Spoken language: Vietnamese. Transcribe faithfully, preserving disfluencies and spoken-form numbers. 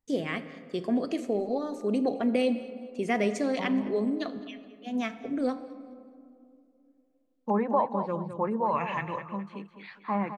Trẻ ấy, thì có mỗi cái phố phố đi bộ ban đêm, thì ra đấy chơi Ồ, ăn uống nhậu nhẹt nghe nhạc cũng được. phố đi bộ có giống phố đi bộ ở Hà Nội không chị? Hay là